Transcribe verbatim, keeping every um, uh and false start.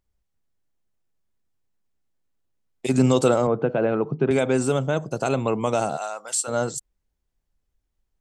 ايه دي النقطه اللي انا قلت لك عليها؟ لو كنت رجع بيا الزمن فانا كنت هتعلم برمجه، آه، بس انا